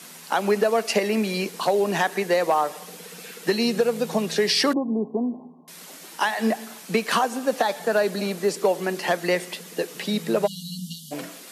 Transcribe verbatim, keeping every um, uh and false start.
And when they were telling me how unhappy they were, the leader of the country should have listened. And because of the fact that I believe this government have left the people of